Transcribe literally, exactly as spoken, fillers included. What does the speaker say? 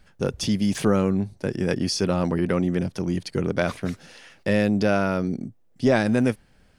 the T V throne that you, that you sit on where you don't even have to leave to go to the bathroom. And um, yeah, and then the